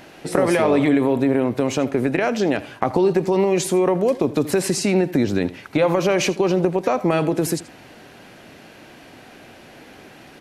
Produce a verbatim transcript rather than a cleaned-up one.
відправляла Юлію Володимирівну Тимошенко в відрядження, а коли ти плануєш свою роботу, то це сесійний тиждень. Я вважаю, що кожен депутат має бути в сесійному